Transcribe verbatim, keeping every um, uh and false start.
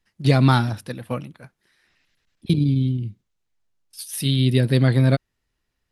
llamadas telefónicas. Y sí, de antemano